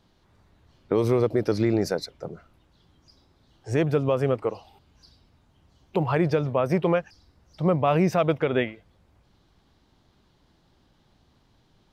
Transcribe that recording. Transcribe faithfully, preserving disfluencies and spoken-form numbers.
रोज रोज अपनी तजलील नहीं सह सकता मैं। ज़ेब जल्दबाजी मत करो, तुम्हारी जल्दबाजी तुम्हें तुम्हें बागी साबित कर देगी।